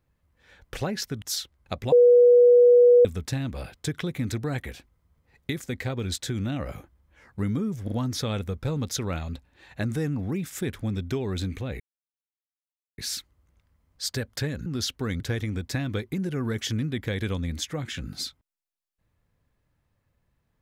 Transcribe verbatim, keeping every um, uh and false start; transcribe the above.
Place the apply of the tambour to click into bracket. If the cupboard is too narrow, remove one side of the pelmet surround and then refit when the door is in place. Step ten. The spring rotating the tambour in the direction indicated on the instructions.